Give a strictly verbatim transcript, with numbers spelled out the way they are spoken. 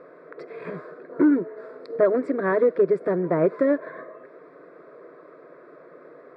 Bei uns im Radio geht es dann weiter.